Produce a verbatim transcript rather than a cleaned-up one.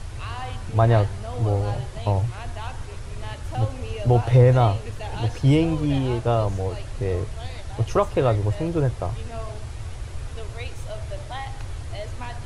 만약 뭐 어 뭐 배나 뭐 비행기가 뭐 이렇게 뭐 추락해가지고 생존했다.